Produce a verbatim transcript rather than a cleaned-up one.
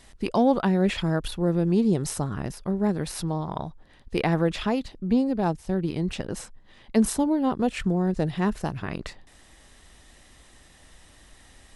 The old Irish harps were of a medium size, or rather small, the average height being about thirty inches, and some were not much more than half that height.